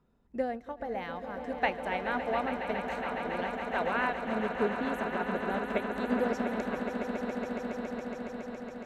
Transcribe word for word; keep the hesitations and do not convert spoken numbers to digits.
เดินเข้าไปแล้วค่ะคือแปลกใจมากเพราะว่ามันเป็นเขาแล้วแต่ว่ามันมีพื้นที่สำหรับเหมือนเรา trekking ด้วยใช่ไหมคะ